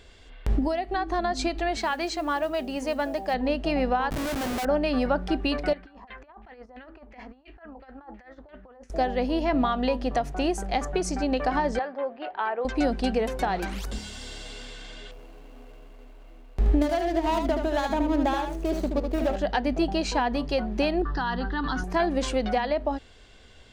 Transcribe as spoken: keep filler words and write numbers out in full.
गोरखनाथ थाना क्षेत्र में शादी समारोह में डीजे बंद करने के विवाद में मनबड़ों ने युवक की पीट कर की हत्या। परिजनों के तहरीर पर मुकदमा दर्ज कर पुलिस कर रही है मामले की तफ्तीश। एसपी सिटी ने कहा जल्द होगी आरोपियों की गिरफ्तारी। नगर विधायक डॉक्टर राधा मोहन दास के सुपुत्री डॉक्टर अदिति की शादी के दिन कार्यक्रम स्थल विश्वविद्यालय पहुंचे।